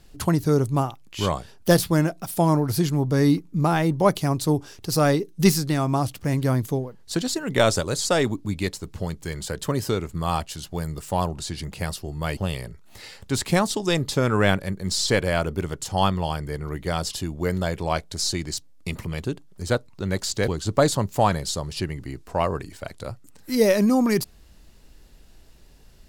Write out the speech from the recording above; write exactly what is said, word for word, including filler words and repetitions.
twenty-third of March. Right. That's when a final decision will be made by council to say this is now a master plan going forward. So just in regards to that, let's say we get to the point then, so twenty-third of March is when the final decision council will make plan. Does council then turn around and, and set out a bit of a timeline then in regards to when they'd like to see this implemented? Is that the next step? Because it's based on finance, so I'm assuming it'd be a priority factor. Yeah, and normally it's